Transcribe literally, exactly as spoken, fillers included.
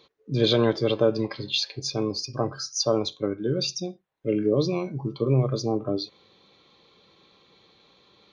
Движение утверждает демократические ценности в рамках социальной справедливости, религиозного и культурного разнообразия.